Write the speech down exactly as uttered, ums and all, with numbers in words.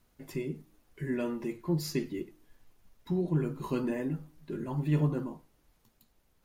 Il a été l'un des conseillers pour le Grenelle de l'environnement.